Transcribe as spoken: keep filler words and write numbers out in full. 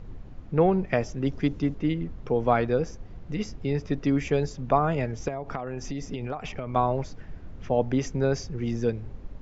Known as liquidity providers, these institutions buy and sell currencies in large amounts for business reasons.